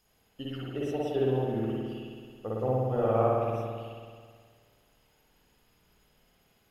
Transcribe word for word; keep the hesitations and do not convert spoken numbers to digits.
Il joue essentiellement du lick, un tempo arabe classique.